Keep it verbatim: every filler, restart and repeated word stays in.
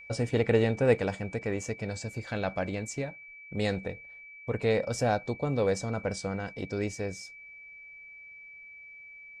Soy fiel creyente de que la gente que dice que no se fija en la apariencia, miente. Porque, o sea, tú cuando ves a una persona y tú dices,